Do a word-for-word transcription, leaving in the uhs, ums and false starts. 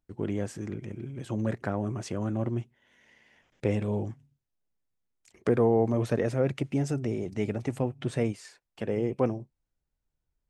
Categoría es, el- el- es un mercado demasiado enorme, pero, pero me gustaría saber qué piensas de, de Grand Theft Auto seis. ¿Cree, bueno,